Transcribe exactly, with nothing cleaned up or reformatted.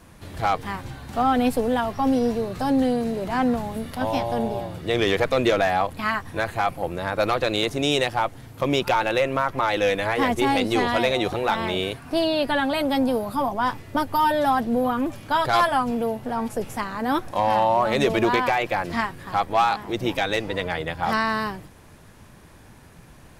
ครับค่ะก็ในศูนย์เราก็มีอยู่ต้นหนึ่งอยู่ด้านโน้นก็แค่ต้นเดียวยังเหลืออยู่แค่ต้นเดียวแล้วนะครับผมนะฮะแต่นอกจากนี้ที่นี่นะครับเขามีการเล่นมากมายเลยนะฮะอย่างที่เห็นอยู่เขาเล่นกันอยู่ข้างหลังนี้ที่กำลังเล่นกันอยู่เขาบอกว่ามังกรหลอดบวงก็ก็ลองดูลองศึกษาเนาะอ๋องั้นเดี๋ยวไปดูใกล้ๆกันครับว่าวิธีการเล่นเป็นยังไงนะครับ